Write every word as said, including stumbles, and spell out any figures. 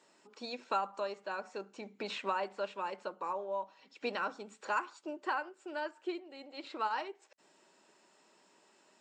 Stiefvater ist auch so typisch Schweizer, Schweizer Bauer. Ich bin auch ins Trachtentanzen als Kind in die Schweiz.